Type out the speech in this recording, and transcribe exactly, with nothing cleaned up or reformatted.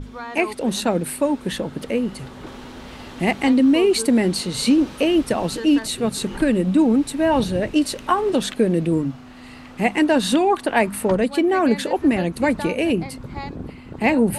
echt ons zouden focussen op het eten. He, en de meeste mensen zien eten als iets wat ze kunnen doen, terwijl ze iets anders kunnen doen. He, en dat zorgt er eigenlijk voor dat je nauwelijks opmerkt wat je eet. He, hoe